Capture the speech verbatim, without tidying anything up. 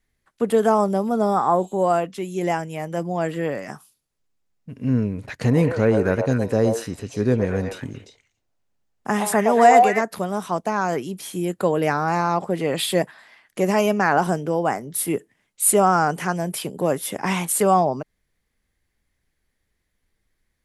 不知道能不能熬过这一两年的末日呀？嗯，他肯定可以的，他跟你在一起，他绝对没问题。哎，反正我也给他囤了好大的一批狗粮啊，或者是给他也买了很多玩具，希望他能挺过去。哎，希望我们。